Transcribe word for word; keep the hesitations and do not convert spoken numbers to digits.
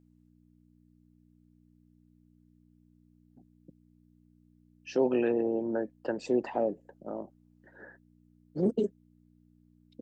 شغل م- تمشية حال اه.